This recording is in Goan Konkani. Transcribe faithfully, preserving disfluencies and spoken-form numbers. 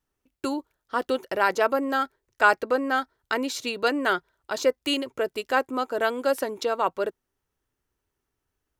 टू हातूंत राजाबन्ना, कातबन्ना आनी श्रीबन्ना अशे तीन प्रतिकात्मक रंग संच वापरतात.